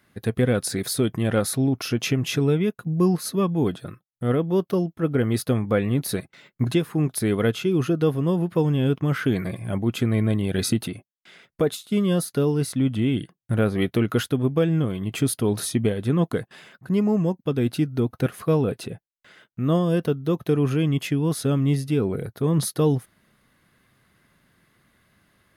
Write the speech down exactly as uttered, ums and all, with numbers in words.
операции в сотни раз лучше, чем человек, был свободен. Работал программистом в больнице, где функции врачей уже давно выполняют машины, обученные на нейросети. Почти не осталось людей, разве только чтобы больной не чувствовал себя одиноко, к нему мог подойти доктор в халате. Но этот доктор уже ничего сам не сделает, он стал